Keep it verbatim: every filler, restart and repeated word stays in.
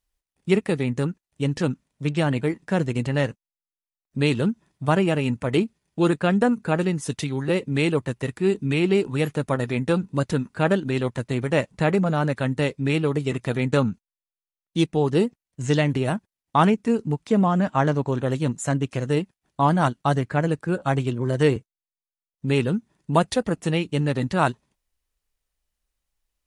இருக்க வேண்டும் என்றும் விஞ்ஞானிகள் கருதுகின்றனர். மேலும் வரையறையின்படி ஒரு கண்டம் கடலின் சுற்றியுள்ள மேலோட்டத்திற்கு மேலே உயர்த்தப்பட வேண்டும் மற்றும் கடல் மேலோட்டத்தை விட தடிமனான கண்ட மேலோடு இருக்க வேண்டும். இப்போது ஜிலாண்டியா அனைத்து முக்கியமான அளவுகோல்களையும் சந்திக்கிறது, ஆனால் அது கடலுக்கு அடியில் உள்ளது. மேலும் மற்ற பிரச்சினை என்னவென்றால்